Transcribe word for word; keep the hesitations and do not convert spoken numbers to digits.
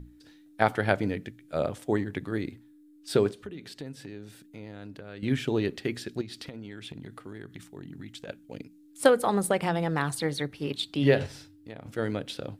after having a uh, four-year degree. So it's pretty extensive, and uh, usually it takes at least ten years in your career before you reach that point. So it's almost like having a master's or P H D. Yes, yeah, very much so.